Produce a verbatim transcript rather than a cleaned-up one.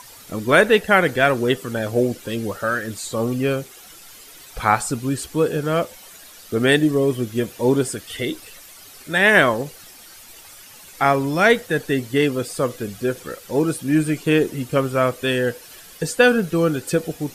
I'm glad they kind of got away from that whole thing with her and Sonya possibly splitting up. But Mandy Rose would give Otis a cake. Now, I like that they gave us something different. Otis' music hit. He comes out there. Instead of doing the typical